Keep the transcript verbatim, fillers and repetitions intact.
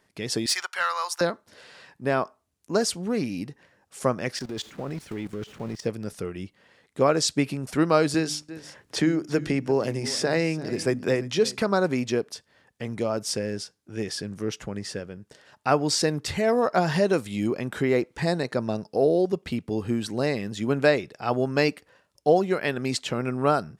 Okay, so you see the parallels there? Now, let's read from Exodus twenty-three, verse twenty-seven to thirty. God is speaking through Moses to the people, and he's saying this. They, they had just come out of Egypt, and God says this in verse twenty-seven. I will send terror ahead of you and create panic among all the people whose lands you invade. I will make all your enemies turn and run.